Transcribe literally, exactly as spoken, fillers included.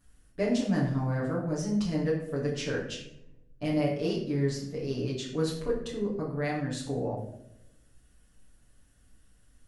Benjamin, however, was intended for the church, and at eight years of age was put to a grammar school.